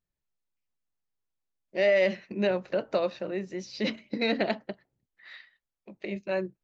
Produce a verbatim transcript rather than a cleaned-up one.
É, não, pra TOEFL ela existe. Vou pensar.